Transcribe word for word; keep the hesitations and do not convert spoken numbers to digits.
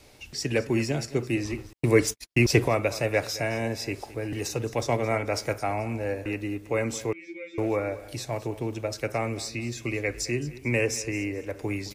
C'est de la poésie encyclopédique. Il va expliquer c'est quoi un bassin versant, c'est quoi l'histoire de poissons dans le Basque-Country. Euh, il y a des poèmes sur l'eau euh, qui sont autour du Basque-Country aussi, sur les reptiles, mais c'est de la poésie.